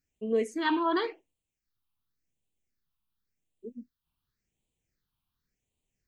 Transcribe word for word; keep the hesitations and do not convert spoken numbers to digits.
người xem hơn ấy.